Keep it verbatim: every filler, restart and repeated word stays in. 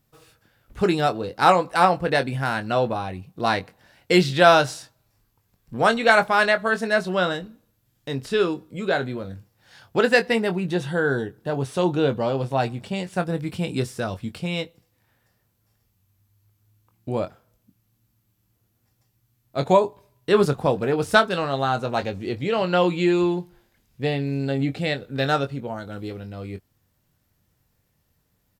putting up with. I don't I don't put that behind nobody. Like, it's just, one, you got to find that person that's willing. And two, you got to be willing. What is that thing that we just heard that was so good, bro? It was like, you can't something if you can't yourself. You can't. What? A quote? It was a quote, but it was something on the lines of like, if, if you don't know you, then you can't, then other people aren't going to be able to know you.